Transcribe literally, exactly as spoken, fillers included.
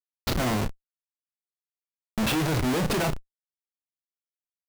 stone. And Jesus lifted up